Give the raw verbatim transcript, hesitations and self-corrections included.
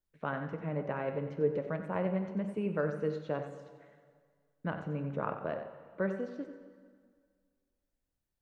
fun to kind of dive into a different side of intimacy versus just, not to name drop, but versus just